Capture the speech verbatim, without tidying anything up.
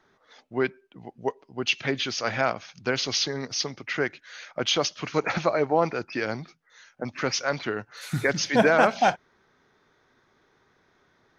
with which pages I have. There's a simple trick. I just put whatever I want at the end and press enter. Gatsby Dev